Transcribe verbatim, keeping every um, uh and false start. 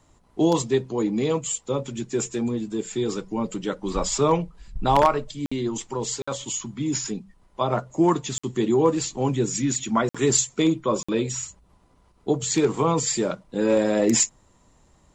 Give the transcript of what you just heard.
os depoimentos, tanto de testemunha de defesa quanto de acusação, na hora que os processos subissem para cortes superiores, onde existe mais respeito às leis, observância é,